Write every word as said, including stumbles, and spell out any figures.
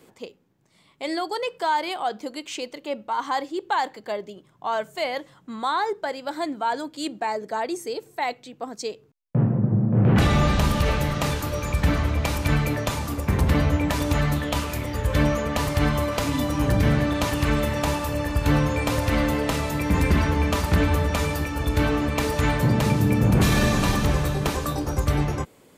थे। इन लोगों ने कारें औद्योगिक क्षेत्र के बाहर ही पार्क कर दी और फिर माल परिवहन वालों की बैलगाड़ी से फैक्ट्री पहुंचे।